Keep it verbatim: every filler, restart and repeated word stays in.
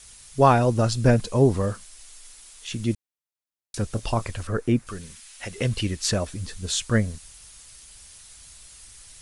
While thus bent over, she did that the pocket of her apron had emptied itself into the spring.